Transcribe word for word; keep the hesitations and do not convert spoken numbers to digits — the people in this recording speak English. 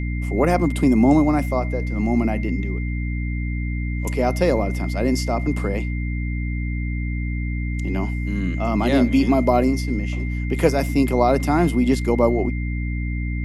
For what happened between the moment when I thought that to the moment I didn't do it? Okay, I'll tell you a lot of times. I didn't stop and pray. You know? Mm. Um, I yeah, didn't beat yeah. my body in submission. Because I think a lot of times we just go by what we